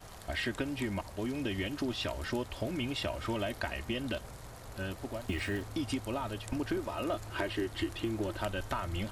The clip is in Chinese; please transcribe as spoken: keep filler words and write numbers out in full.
啊，是根据马伯庸的原著小说同名小说来改编的。呃，不管你是一集不落的全部追完了，还是只听过他的大名